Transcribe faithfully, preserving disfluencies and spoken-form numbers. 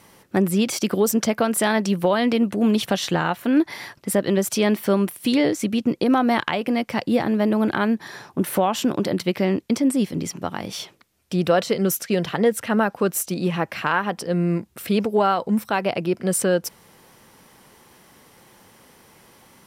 Man sieht, die großen Tech-Konzerne, die wollen den Boom nicht verschlafen. Deshalb investieren Firmen viel. Sie bieten immer mehr eigene K I-Anwendungen an und forschen und entwickeln intensiv in diesem Bereich. Die Deutsche Industrie- und Handelskammer, kurz die I H K, hat im Februar Umfrageergebnisse